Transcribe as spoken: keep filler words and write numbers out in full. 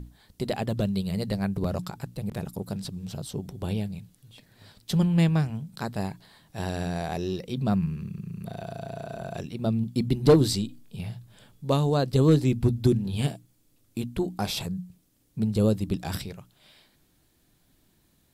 tidak ada bandingannya dengan dua rakaat yang kita lakukan sebelum salat subuh. Bayangin. Cuman memang kata uh, al-Imam uh, al-Imam Ibn Jauzi ya, bahwa jawazibud dunya itu asyad min jawazibil akhirah.